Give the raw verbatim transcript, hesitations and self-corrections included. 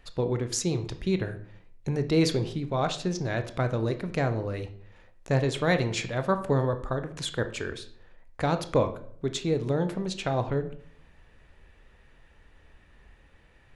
what would have seemed to Peter, in the days when he washed his nets by the Lake of Galilee, that his writings should ever form a part of the Scriptures, God's book, which he had learned from his childhood,